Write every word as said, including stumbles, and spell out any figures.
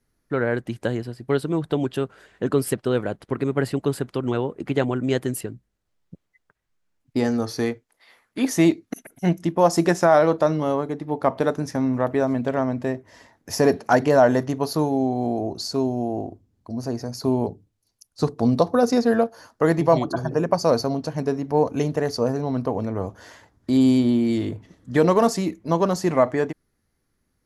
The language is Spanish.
explorar artistas y eso así. Por eso me gustó mucho el concepto de Brad, porque me pareció un concepto nuevo y que llamó mi atención. Entiendo, sí. Y sí, tipo así que sea algo tan nuevo que tipo capte la atención rápidamente, realmente se le- hay que darle tipo su, su, ¿cómo se dice? Su, sus puntos, por así decirlo. Porque tipo a Ujú, mucha gente ujú. le pasó eso, a mucha gente tipo le interesó desde el momento bueno luego. Y yo no conocí, no conocí rápido.